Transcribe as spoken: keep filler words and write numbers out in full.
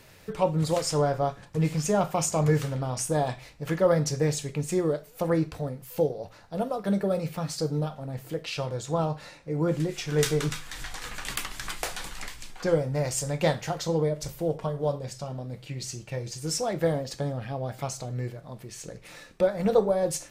problems whatsoever, and you can see how fast I'm moving the mouse there. If we go into this, we can see we're at three point four, and I'm not going to go any faster than that when I flick shot as well. It would literally be doing this, and again, tracks all the way up to four point one this time on the Q C K. So there's a slight variance depending on how fast I move it, obviously. But in other words,